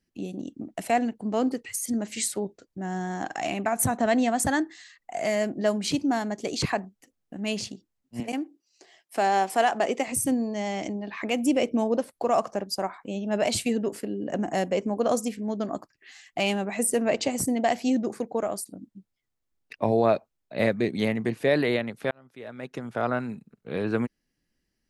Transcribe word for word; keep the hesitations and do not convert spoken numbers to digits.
يعني فعلا الكومباوند تحس ان مفيش صوت، ما يعني بعد الساعه تمانية مثلا آه، لو مشيت ما ما تلاقيش حد ماشي، مم. فاهم؟ ف... فلا بقيت احس ان ان الحاجات دي بقت موجوده في القرى اكتر بصراحه، يعني ما بقاش فيه هدوء في ال... ما- بقت موجوده قصدي في المدن اكتر، يعني ما بحس ما بقتش احس ان بقى فيه هدوء في القرى اصلا. هو آه، ب- يعني بالفعل، يعني فعلا في اماكن فعلا، آه، زي ما